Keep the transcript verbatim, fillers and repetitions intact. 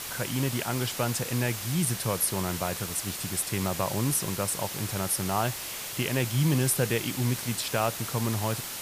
Ukraine, die angespannte Energiesituation, ein weiteres wichtiges Thema bei uns und das auch international. Die Energieminister der E U-Mitgliedstaaten kommen heute